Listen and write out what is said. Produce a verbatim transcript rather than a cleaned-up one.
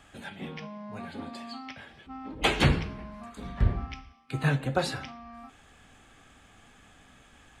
Yo también. Buenas noches. ¿Qué tal? ¿Qué pasa?